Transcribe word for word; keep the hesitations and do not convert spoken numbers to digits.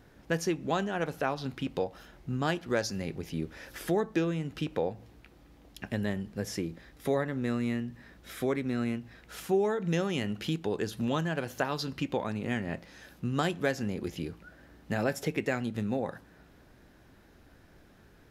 Let's say one out of a thousand people might resonate with you. Four billion people, and then let's see, four hundred million, forty million, four million people is one out of a thousand people on the internet might resonate with you. Now let's take it down even more.